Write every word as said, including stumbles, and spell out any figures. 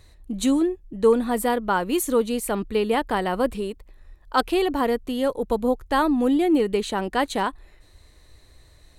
जून दोन हजार बावीस रोजी संपलेल्या कालावधीत अखिल भारतीय उपभोक्ता मूल्य निर्देशांकाच्या